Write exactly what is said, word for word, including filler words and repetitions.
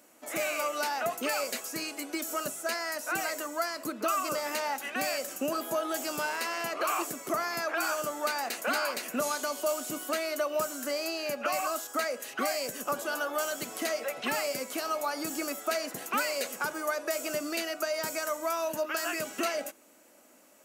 Yeah, see the D from the side. She like to ride, quit dunking that high. Yeah, when we first look in my eye, don't be surprised, we on the ride. Yeah, no, I don't fuck with your friend, I want us to end, baby, I'm straight. Yeah, I'm trying to run up the cake. Yeah, count on while you give me face. Yeah, I'll be right back in a minute, baby, I gotta roll, go make me a play.